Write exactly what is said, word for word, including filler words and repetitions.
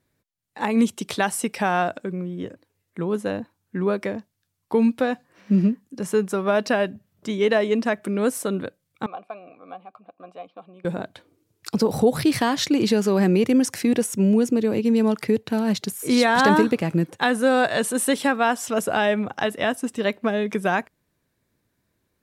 eigentlich die Klassiker irgendwie Lose, Lurge, Gumpe. Mhm. Das sind so Wörter, die jeder jeden Tag benutzt und am Anfang, wenn man herkommt, hat man sie eigentlich noch nie gehört. Also Kochikästchen ist ja so, haben wir immer das Gefühl, das muss man ja irgendwie mal gehört haben. Ist das ja, ist dem viel begegnet? Also es ist sicher was, was einem als erstes direkt mal gesagt